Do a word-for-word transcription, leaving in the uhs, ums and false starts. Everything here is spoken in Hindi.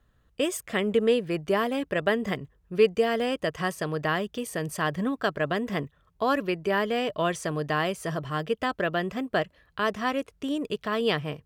इस खण्ड में विद्यालय प्रबंधन, विद्यालय तथा समुदाय के संसाधनों का प्रबंधन और विद्यालय और समुदाय सहभागिता प्रबंधन पर आधारित तीन इकाइयाँ हैं।